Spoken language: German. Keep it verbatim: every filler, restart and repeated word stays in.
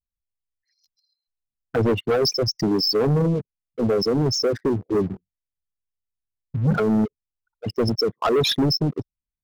Also ich weiß, dass die Sonne, in der Sonne ist sehr viel Helium. Mhm. Ähm, wenn ich das jetzt auf alles schließen, ist